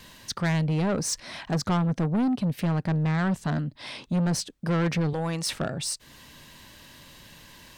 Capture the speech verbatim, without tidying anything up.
It's grandiose, as Gone with the Wind can feel like a marathon. You must gird your loins first.